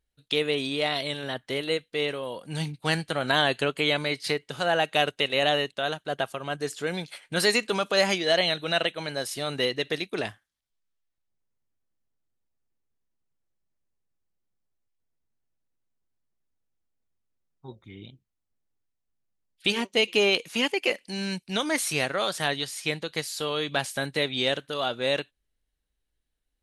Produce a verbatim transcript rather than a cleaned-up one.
que veía en la tele, pero no encuentro nada. Creo que ya me eché toda la cartelera de todas las plataformas de streaming. No sé si tú me puedes ayudar en alguna recomendación de, de película. Ok. Fíjate que, fíjate que mm, no me cierro, o sea, yo siento que soy bastante abierto a ver